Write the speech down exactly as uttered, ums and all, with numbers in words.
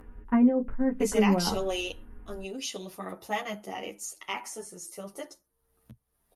I know perfectly Is it well. actually unusual for a planet that its axis is tilted?